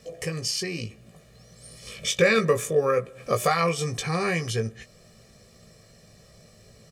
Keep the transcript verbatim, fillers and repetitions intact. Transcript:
can see. Stand before it a thousand times and